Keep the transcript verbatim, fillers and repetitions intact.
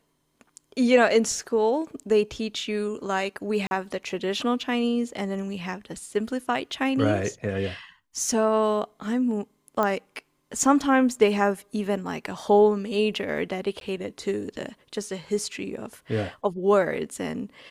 You know, in school, they teach you like we have the traditional Chinese and then we have the simplified Right. Chinese. Yeah. Yeah. So I'm like, sometimes they have even like a whole major dedicated to the just the history of Yeah. of words and